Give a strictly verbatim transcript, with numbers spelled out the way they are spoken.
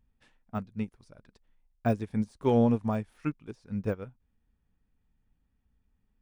underneath was added, as if in scorn of my fruitless endeavour.